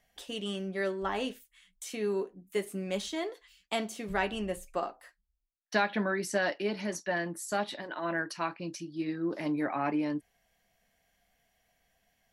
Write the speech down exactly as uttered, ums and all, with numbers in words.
dedicating your life to this mission and to writing this book. Doctor Marisa, it has been such an honor talking to you and your audience.